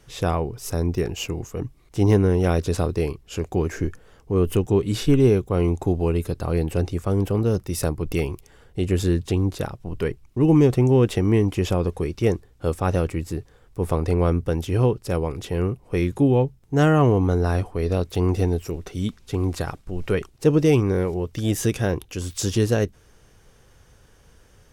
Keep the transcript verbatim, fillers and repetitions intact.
下午三点十五分。今天呢要来介绍的电影是过去我有做过一系列关于库伯利克导演专题放映中的第三部电影，也就是金甲部队。如果没有听过前面介绍的鬼店和发条橘子，不妨听完本集后再往前回顾哦。那让我们来回到今天的主题，金甲部队。这部电影呢，我第一次看就是直接在